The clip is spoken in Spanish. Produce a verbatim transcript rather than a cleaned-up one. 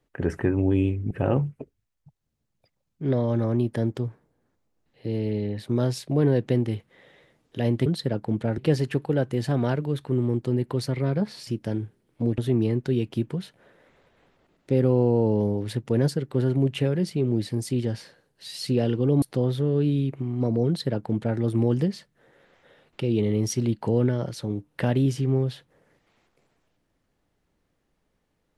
¿Crees que es muy caro? No, no, ni tanto. Eh, es más, bueno, depende. La gente será comprar que hace chocolates amargos con un montón de cosas raras, citan mucho conocimiento y equipos, pero se pueden hacer cosas muy chéveres y muy sencillas. Si algo lo más costoso y mamón será comprar los moldes que vienen en silicona, son carísimos.